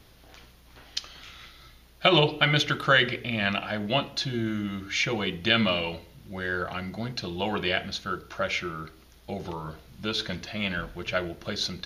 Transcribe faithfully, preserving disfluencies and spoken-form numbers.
Hello, I'm Mister Craig, and I want to show a demo where I'm going to lower the atmospheric pressure over this container, which I will place some